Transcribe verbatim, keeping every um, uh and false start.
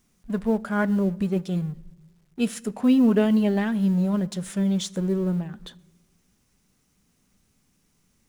The poor cardinal bid again, if the queen would only allow him the honour to furnish the little amount.